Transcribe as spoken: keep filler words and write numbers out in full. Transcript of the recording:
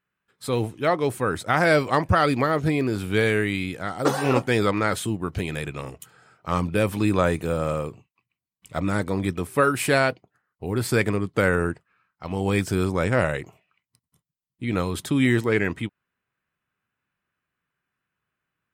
So y'all go first. I have. I'm probably my opinion is very. I, this is one of the things I'm not super opinionated on. I'm definitely like. Uh, I'm not gonna get the first shot or the second or the third. I'm gonna wait till it's like, all right. You know, it's two years later and people.